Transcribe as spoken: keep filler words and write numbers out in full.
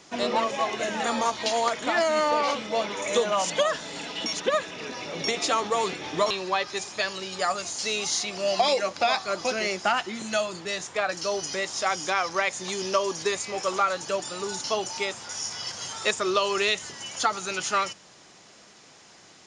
And I rolled in my boy, cause she said she wanted to. Bitch, I'm rolling. Rolling, wipe this family out her seat. She want me oh, to fuck her dreams. You know this, gotta go, bitch. I got racks, and you know this. Smoke a lot of dope and lose focus. It's a load, this. Choppers in the trunk.